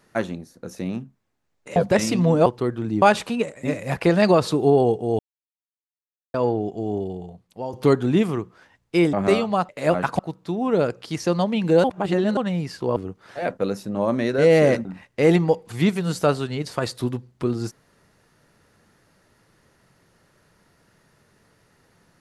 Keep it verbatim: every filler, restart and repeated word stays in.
Imagens, assim, é Acontece muito, é o bem. autor do livro. Eu acho que é, é aquele negócio, o, o, é o, o, o autor do livro, ele tem Aham. uma. É a Imagem. cultura que, se eu não me engano, mas ele não é isso, o livro. É, pelo esse nome aí deve ser, É, né? ele mo- vive nos Estados Unidos, faz tudo pelos